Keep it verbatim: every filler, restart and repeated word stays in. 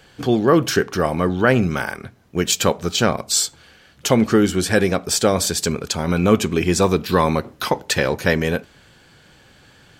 road trip drama Rain Man, which topped the charts. Tom Cruise was heading up the star system at the time, and notably his other drama Cocktail came in at